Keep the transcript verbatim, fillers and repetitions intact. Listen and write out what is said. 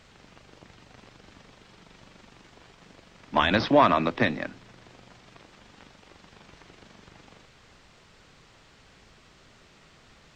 Minus one on the pinion.